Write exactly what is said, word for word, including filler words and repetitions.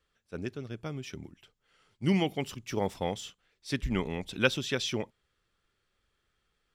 Ça n'étonnerait pas M. Moult. Nous manquons de structure en France. C'est une honte. L'association